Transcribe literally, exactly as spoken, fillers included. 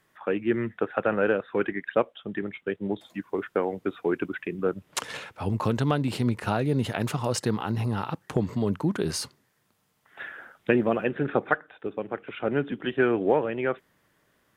freigeben. Das hat dann leider erst heute geklappt und dementsprechend musste die Vollsperrung bis heute bestehen bleiben. Warum konnte man die Chemikalien nicht einfach aus dem Anhänger abpumpen und gut ist? Ja, die waren einzeln verpackt. Das waren praktisch handelsübliche Rohrreiniger.